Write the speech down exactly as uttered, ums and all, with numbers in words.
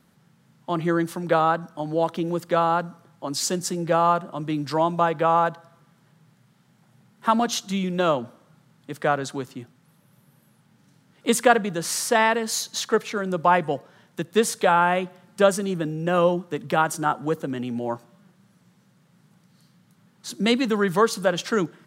on hearing from God, on walking with God, on sensing God, on being drawn by God? How much do you know if God is with you? It's got to be the saddest scripture in the Bible that this guy doesn't even know that God's not with him anymore. So maybe the reverse of that is true.